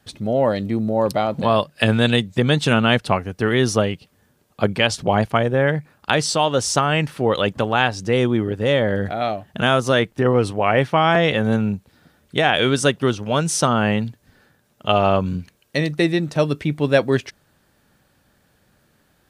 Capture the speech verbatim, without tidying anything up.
more and do more about that. Well, and then it, they mentioned on Knife Talk that there is like a guest Wi-Fi there. I saw the sign for it like the last day we were there. Oh. And I was like, there was Wi-Fi, and then yeah, it was like there was one sign. Um, and it, they didn't tell the people that were.